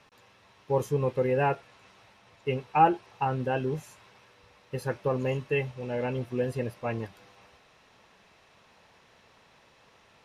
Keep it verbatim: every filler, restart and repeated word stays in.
Por su notoriedad en Al-Ándalus, es actualmente una gran influencia en España.